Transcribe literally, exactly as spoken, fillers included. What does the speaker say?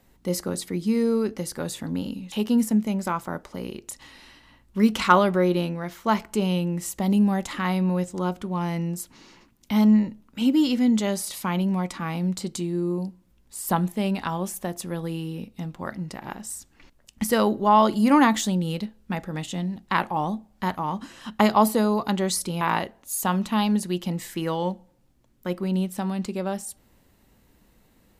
This goes for you, this goes for me. Taking some things off our plate, recalibrating, reflecting, spending more time with loved ones, and maybe even just finding more time to do something else that's really important to us. So while you don't actually need my permission at all, at all, I also understand that sometimes we can feel like we need someone to give us